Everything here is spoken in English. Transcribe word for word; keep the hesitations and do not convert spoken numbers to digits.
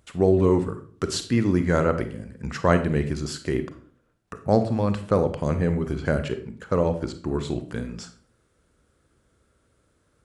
rolled over, but speedily got up again and tried to make his escape. Altamont fell upon him with his hatchet and cut off his dorsal fins.